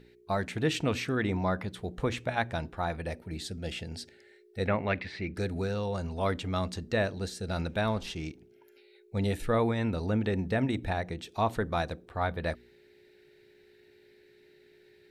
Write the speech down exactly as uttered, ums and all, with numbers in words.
Our traditional surety markets will push back on private equity submissions. They don't like to see goodwill and large amounts of debt listed on the balance sheet. When you throw in the limited indemnity package offered by the private equity